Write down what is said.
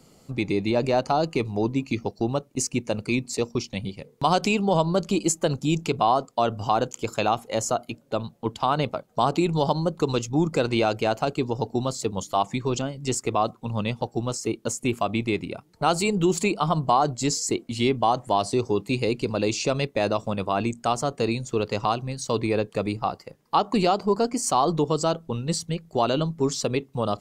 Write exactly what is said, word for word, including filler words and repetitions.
भी दे दिया गया था कि मोदी की हुकूमत इसकी तनकीद से खुश नहीं है। महातीर मोहम्मद की इस तनकीद के बाद और भारत के खिलाफ ऐसा इकदम उठाने पर महातीर मोहम्मद को मजबूर कर दिया गया था कि वो हुकूमत से मुस्ताफ़ी हो जाएं, जिसके बाद उन्होंने हुकूमत से इस्तीफ़ा भी दे दिया। नाज़रीन, दूसरी अहम बात जिससे ये बात वाज़ेह होती है कि मलेशिया में पैदा होने वाली ताज़ा तरीन सूरत हाल में सऊदी अरब का भी हाथ है। आपको याद होगा कि साल दो हज़ार उन्नीस में कुआलालंपुर समिट मुनाक़िद